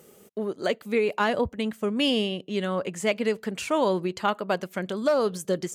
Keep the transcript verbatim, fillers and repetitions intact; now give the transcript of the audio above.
like very eye-opening for me, you know, executive control. We talk about the frontal lobes, the